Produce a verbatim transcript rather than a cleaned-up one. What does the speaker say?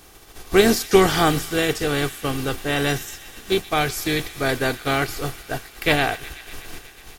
Prince Turhan fled away from the palace, to be pursued by the guards of the Kagh.